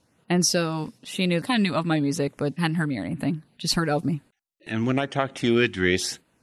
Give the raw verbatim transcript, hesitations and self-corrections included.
And so she knew, kind of knew of my music, but hadn't heard me or anything. Just heard of me. And when I talked to you, Idris,